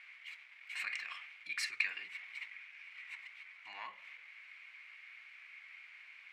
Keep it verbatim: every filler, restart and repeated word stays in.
facteur x au carré moins